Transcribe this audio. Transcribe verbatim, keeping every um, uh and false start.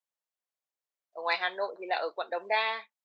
Ở ngoài Hà Nội thì là ở quận Đống Đa.